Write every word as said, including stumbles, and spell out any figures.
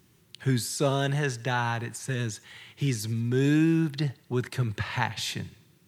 whose son has died, it says he's moved with compassion